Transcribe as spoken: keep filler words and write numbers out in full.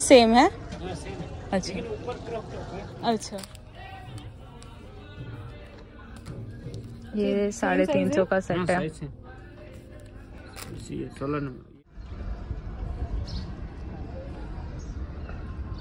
Same है? अच्छा अच्छा, ये साढ़े तीन सौ का सेट है। सोलह नंबर।